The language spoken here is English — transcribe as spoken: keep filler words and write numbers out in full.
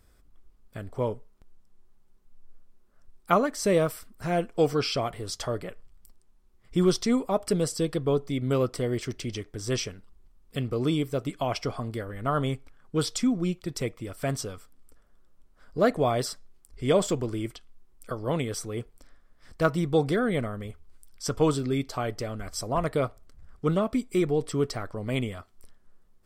End quote. Alexeyev had overshot his target. He was too optimistic about the military strategic position, and believed that the Austro-Hungarian army was too weak to take the offensive. Likewise, he also believed, erroneously, that the Bulgarian army, supposedly tied down at Salonika, would not be able to attack Romania.